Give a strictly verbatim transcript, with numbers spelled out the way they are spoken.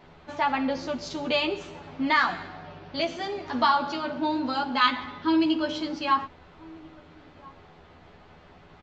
Have understood, students? Now listen about your homework, that how many questions you have